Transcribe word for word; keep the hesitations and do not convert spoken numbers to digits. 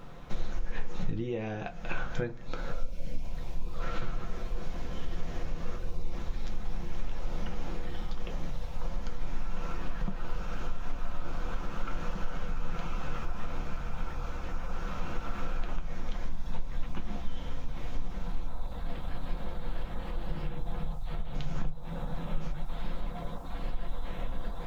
Jadi ya